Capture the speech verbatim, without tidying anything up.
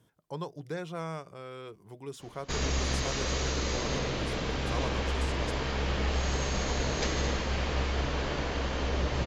ono uderza e, w ogóle słuchaczy, bo zostawia cała ta